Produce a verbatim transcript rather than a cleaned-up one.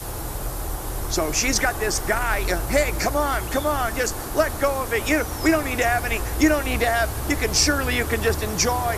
So she's got this guy, uh, hey, come on, come on, just let go of it. You, we don't need to have any, you don't need to have, you can, surely you can just enjoy